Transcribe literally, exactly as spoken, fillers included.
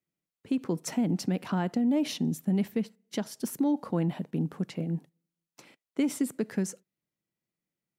People tend to make higher donations than if it, just a small coin had been put in. This is because